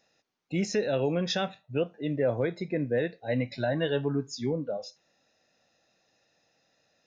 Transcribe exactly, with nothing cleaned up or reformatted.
Diese Errungenschaft wird in der heutigen Welt eine kleine Revolution darstellen.